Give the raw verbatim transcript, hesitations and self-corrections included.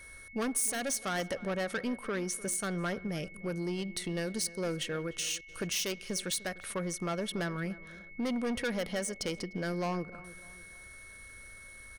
Once satisfied that whatever inquiries the son might make would lead to no disclosure which could shake his respect for his mother's memory, Midwinter had hesitated no longer.